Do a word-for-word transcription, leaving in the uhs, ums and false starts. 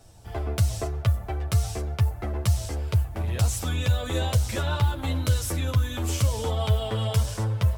Я стояв як камінь, не схилив чола.